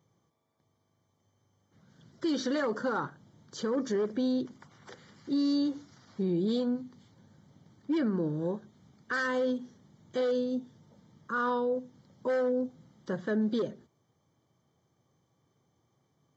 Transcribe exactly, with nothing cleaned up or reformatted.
第十六课求值 B 一语音韵母 I A O O 的分辨。